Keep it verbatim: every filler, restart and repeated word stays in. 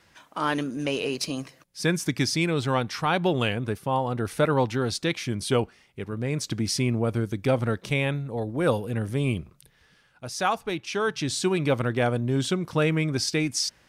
on May eighteenth. Since the casinos are on tribal land, they fall under federal jurisdiction, so it remains to be seen whether the governor can or will intervene. A South Bay church is suing Governor Gavin Newsom, claiming the state's